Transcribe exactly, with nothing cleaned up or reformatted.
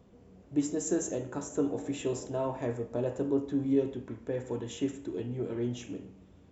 businesses and custom officials now have a palatable two year to prepare for the shift to a new arrangement